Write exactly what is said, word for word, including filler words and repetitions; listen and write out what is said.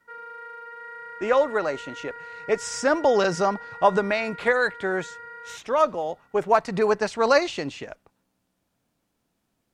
The old relationship. It's symbolism of the main character's struggle with what to do with this relationship.